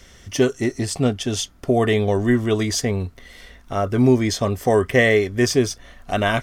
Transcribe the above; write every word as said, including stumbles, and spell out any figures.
ju- it's not just porting or re-releasing uh, the movies on four K. This is an